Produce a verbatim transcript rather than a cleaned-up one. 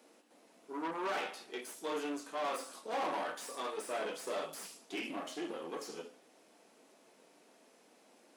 Right. Explosions cause claw marks on the side of subs. Teeth marks too, by the looks of it.